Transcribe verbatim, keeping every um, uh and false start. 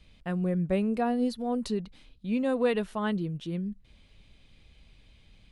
And when Ben Gunn is wanted, you know where to find him, Jim.